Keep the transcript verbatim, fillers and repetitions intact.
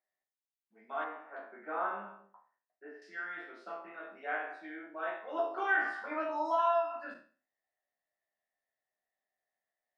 We might have begun this series with something of the attitude like, well, of course, we would love to